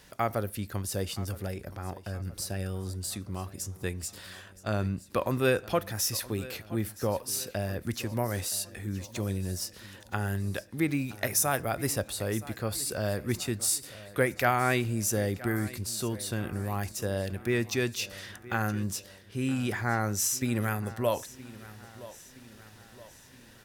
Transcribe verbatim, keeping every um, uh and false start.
I've had a few conversations of late about um, sales and supermarkets and things. Um, but on the podcast this week, we've got uh, Richard Morris, who's joining us, and really excited about this episode because uh, Richard's a great guy. He's a brewery consultant and a writer and a beer judge, and he has been around the block.